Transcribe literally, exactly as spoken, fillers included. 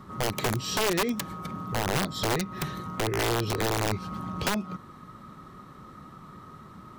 I can see, or not see, there is a pump